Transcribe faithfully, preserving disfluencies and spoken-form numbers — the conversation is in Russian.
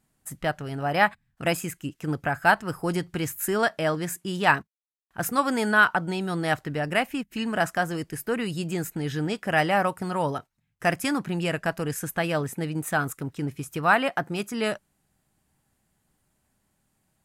двадцать пятого января в российский кинопрокат выходит «Присцилла, Элвис и я». Основанный на одноименной автобиографии, фильм рассказывает историю единственной жены короля рок-н-ролла. Картину, премьера которой состоялась на Венецианском кинофестивале, отметили